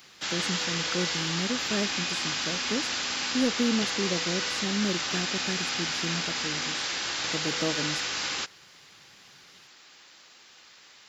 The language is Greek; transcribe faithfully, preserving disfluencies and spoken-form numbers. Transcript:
Το συμφωνικό διήμερο θα έχουν τους συνθέτες, οι οποίοι μας κληροδότησαν μερικά από τα αριστουργήματα του είδους, τον Μπετόβεν.